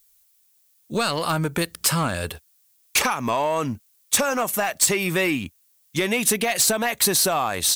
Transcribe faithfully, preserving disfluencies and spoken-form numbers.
Well, I'm a bit tired. Come on, turn off that T V. You need to get some exercise.